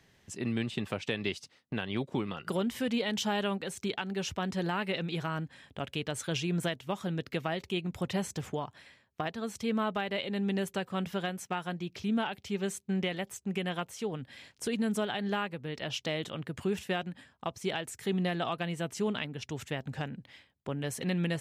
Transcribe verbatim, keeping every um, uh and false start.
in München verständigt. Nanju Kuhlmann. Grund für die Entscheidung ist die angespannte Lage im Iran. Dort geht das Regime seit Wochen mit Gewalt gegen Proteste vor. Weiteres Thema bei der Innenministerkonferenz waren die Klimaaktivisten der letzten Generation. Zu ihnen soll ein Lagebild erstellt und geprüft werden, ob sie als kriminelle Organisation eingestuft werden können. Bundesinnenminister